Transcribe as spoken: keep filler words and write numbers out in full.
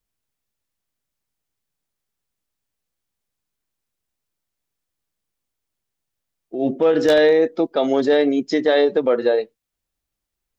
ऊपर जाए तो कम हो जाए, नीचे जाए तो बढ़ जाए।